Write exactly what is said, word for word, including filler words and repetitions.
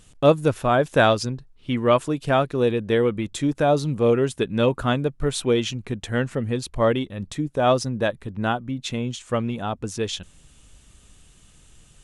Of the five thousand, he roughly calculated there would be two thousand voters that no kind of persuasion could turn from his party and two thousand that could not be changed from the opposition.